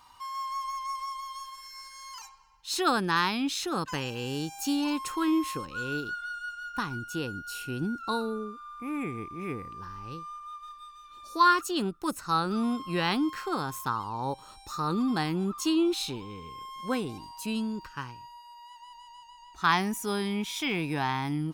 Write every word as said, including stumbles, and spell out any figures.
涉南涉北皆春水，但见群鸥日日来。花径不曾缘客扫，蓬门今始为君开。盘孙市远